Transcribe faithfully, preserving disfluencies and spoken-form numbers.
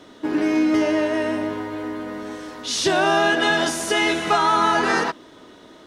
Je ne sais pas le